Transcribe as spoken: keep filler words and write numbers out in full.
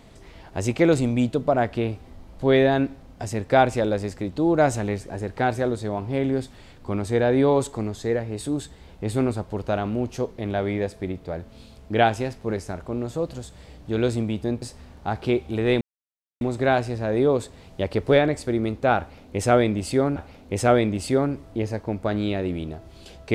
Así que los invito para que puedan acercarse a las Escrituras, acercarse a los Evangelios, conocer a Dios, conocer a Jesús. Eso nos aportará mucho en la vida espiritual. Gracias por estar con nosotros. Yo los invito entonces a que le demos gracias a Dios y a que puedan experimentar esa bendición, esa bendición y esa compañía divina.